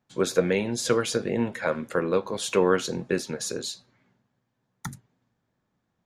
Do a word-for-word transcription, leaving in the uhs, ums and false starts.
was the main source of income for local stores and businesses.